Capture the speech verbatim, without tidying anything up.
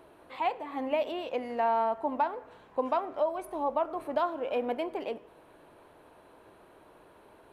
هنلاقي الكومباوند كومباوند او ويست هو برده في ظهر مدينه